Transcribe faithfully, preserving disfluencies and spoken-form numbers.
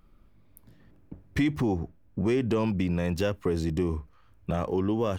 pipo wey don be naija presido na oluwaseun